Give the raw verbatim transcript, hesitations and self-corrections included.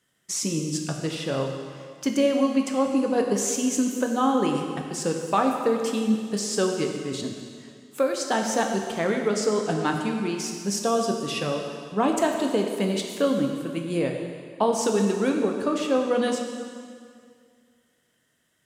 scenes of the show. Today we'll be talking about the season finale, episode five thirteen, The Soviet Division. First, I sat with Kerry Russell and Matthew Rhys, the stars of the show, right after they'd finished filming for the year. Also in the room were co-showrunners